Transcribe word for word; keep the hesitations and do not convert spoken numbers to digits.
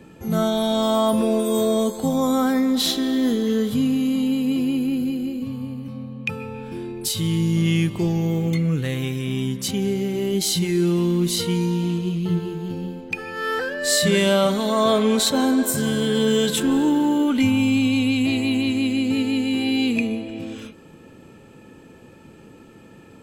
南无观世音，济公累劫修行，香山自竹林。